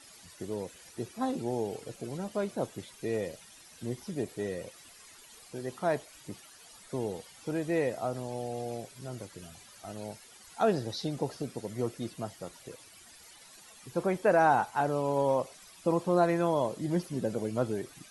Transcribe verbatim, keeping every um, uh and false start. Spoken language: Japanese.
ですけど、で、最後、やっぱお腹痛くして、熱出て、それで帰ってきと、それで、あのー、なんだっけな、あの、あるじゃないですか、申告するとこ病気しましたって。そこ行ったら、あのー、その隣の医務室みたいなところにまず